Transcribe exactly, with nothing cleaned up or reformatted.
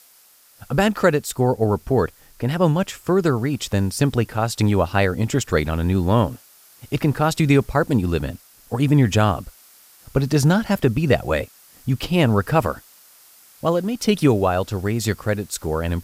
A bad credit score or report can have a much further reach than simply costing you a higher interest rate on a new loan. It can cost you the apartment you live in, or even your job. But it does not have to be that way. You can recover. While it may take you a while to raise your credit score and improve